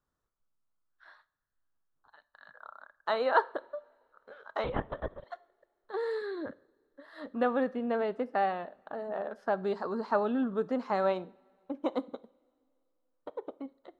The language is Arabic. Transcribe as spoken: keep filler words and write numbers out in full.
ايوه. ايوه. ده بروتين نباتي ف آه، فبيحولوا البروتين حيواني.